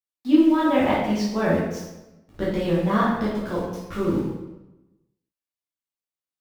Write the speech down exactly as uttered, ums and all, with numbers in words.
You wonder at these words, but they are not difficult to prove.